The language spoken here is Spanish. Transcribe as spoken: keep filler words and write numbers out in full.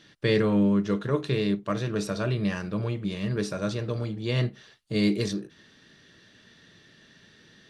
pero yo creo que, parce, lo estás alineando muy bien, lo estás haciendo muy bien. eh, es,